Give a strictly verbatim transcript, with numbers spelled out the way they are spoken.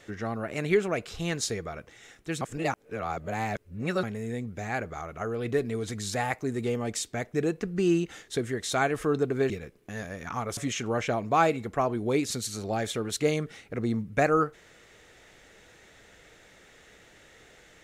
genre. And here's what I can say about it. There's nothing anything bad about it. I really didn't. It was exactly the game I expected it to be. So if you're excited for the Division, get it. Uh, honestly, you should rush out and buy it. You could probably wait since it's a live service game. It'll be better.